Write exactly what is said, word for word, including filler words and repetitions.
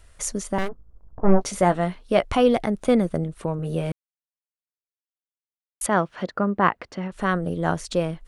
This was then, quiet as ever, yet paler and thinner than in former years. Self had gone back to her family last year